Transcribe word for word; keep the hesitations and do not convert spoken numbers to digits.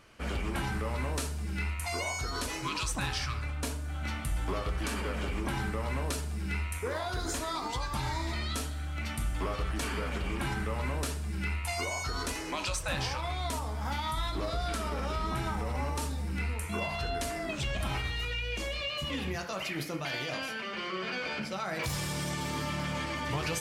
Delusion don't know it. Rock it. We're just nation. A lot of people got delusion don't know it. There is no home. A lot of people got delusion don't know it. Rock it. We're just nation. A lot of people got delusion don't know it. Rock it. Excuse me, I thought you were somebody else. Sorry. We're just